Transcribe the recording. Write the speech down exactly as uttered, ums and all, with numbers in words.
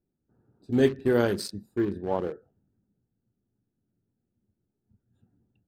To make pure ice, you freeze water.